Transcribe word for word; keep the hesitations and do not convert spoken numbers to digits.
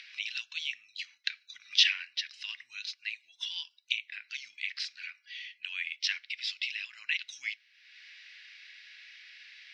นี้เราก็ยังอยู่กับคุณชาญจาก ThoughtWorks ในหัวข้อ เอ ไอ ก็ ยู เอ็กซ์ นะครับโดยจากเอพิโซดที่แล้วเราได้คุย